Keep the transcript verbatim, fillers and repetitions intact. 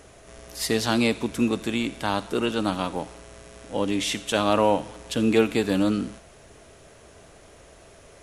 세상에 붙은 것들이 다 떨어져 나가고 오직 십자가로 정결케 되는